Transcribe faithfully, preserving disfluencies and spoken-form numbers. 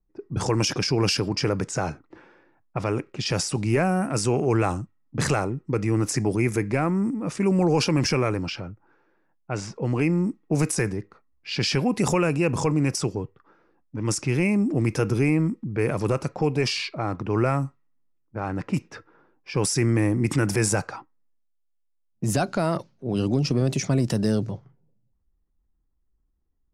בכל מה שקשור לשירות שלה בצה"ל. אבל כשהסוגיה הזו עולה, בכלל, בדיון הציבורי, וגם אפילו מול ראש הממשלה למשל, אז אומרים, ובצדק, ששירות יכול להגיע בכל מיני צורות, ומזכירים ומתהדרים בעבודת הקודש הגדולה והענקית, שעושים מתנדבי זק"א. זק"א הוא ארגון שבאמת יש מה להתהדר בו.